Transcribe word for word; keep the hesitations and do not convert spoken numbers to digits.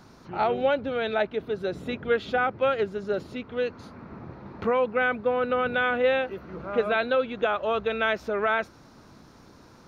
Mm-hmm. I'm wondering, like, if it's a secret shopper. Is this a secret program going on out here? Because I know you got organized harassment.